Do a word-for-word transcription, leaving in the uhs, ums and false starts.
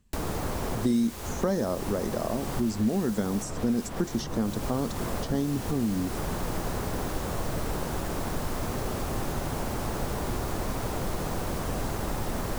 The Freya radar was more advanced than its British counterpart, Chain Hung.